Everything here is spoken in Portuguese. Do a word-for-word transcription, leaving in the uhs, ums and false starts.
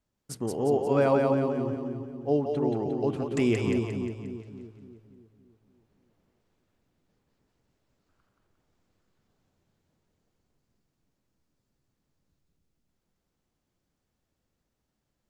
Ou, ou é algum outro, outro termo?